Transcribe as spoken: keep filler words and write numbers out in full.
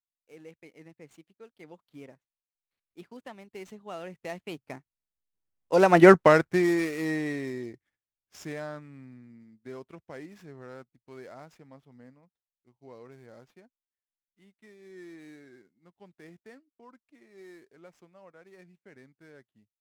el espe- en específico el que vos quieras. Y justamente ese jugador esté A F K. O la mayor parte eh, sean de otros países, ¿verdad? Tipo de Asia más o menos, los jugadores de Asia. Y que no contesten porque la zona horaria es diferente de aquí.